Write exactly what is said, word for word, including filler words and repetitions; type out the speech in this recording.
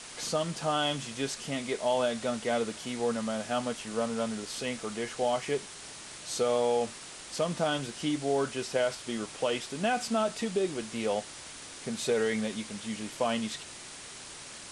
sometimes you just can't get all that gunk out of the keyboard no matter how much you run it under the sink or dishwash it. So sometimes the keyboard just has to be replaced, and that's not too big of a deal considering that you can usually find these